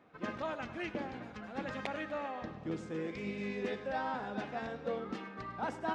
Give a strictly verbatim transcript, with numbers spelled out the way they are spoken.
Y a toda la clica, dale, chaparrito. Yo seguiré trabajando hasta